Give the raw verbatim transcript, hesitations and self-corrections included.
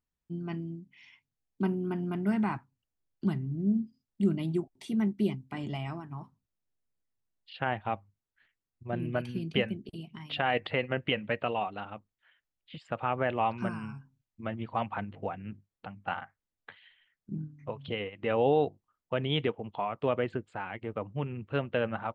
มันมันมันมันด้วยแบบเหมือนอยู่ในยุคที่มันเปลี่ยนไปแล้วอะเนาะใช่ครับมันอยู่ในมันเทรนด์เปลี่ยนที่เป็น เอ ไอ ใช่เทรนด์มันเปลี่ยนไปตลอดแล้วครับสภาพแวดล้อมมัค่ะนมันมีความผันผวนต่างอืๆโอเคมเดี๋ยววันนี้เดี๋ยวผมขอตัวไปศึกษาเกี่ยวกับหุ้นเพิ่มเติมนะครับ